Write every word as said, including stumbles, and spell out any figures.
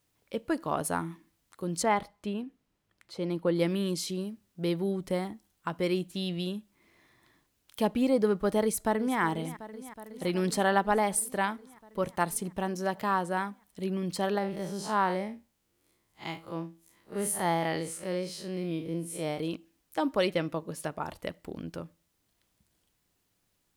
E poi cosa? Concerti? Cene con gli amici? Bevute? Aperitivi? Capire dove poter risparmiare? Rinunciare alla palestra? Portarsi il pranzo da casa? Rinunciare alla vita sociale? Ecco, questa era l'escalation dei miei pensieri da un po' di tempo a questa parte, appunto.